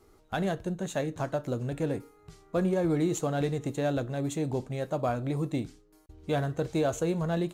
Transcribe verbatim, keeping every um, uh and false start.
आणि अत्यंत शाही थाटात लग्न केलंय। पण यावेळी सोनालीने तिच्या या लग्नाविषयी गोपनीयता बाळगली होती। यानंतर ती असंही म्हणाली